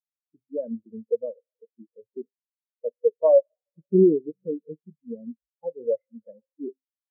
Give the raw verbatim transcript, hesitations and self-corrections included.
C P M being developed for T four C. But so far, the community has seen A C G N as a Russian bank use.